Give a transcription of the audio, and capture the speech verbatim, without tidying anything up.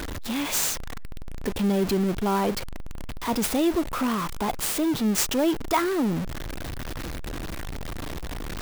"Yes," the Canadian replied. "A disabled craft that's sinking straight down."